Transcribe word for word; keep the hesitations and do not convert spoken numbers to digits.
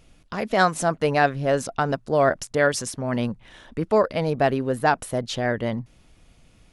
"I found something of his on the floor upstairs this morning before anybody was up," said Sheridan.